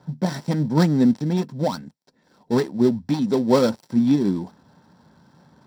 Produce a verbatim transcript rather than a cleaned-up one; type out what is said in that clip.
Back and bring them to me at once, or it will be the worse for you."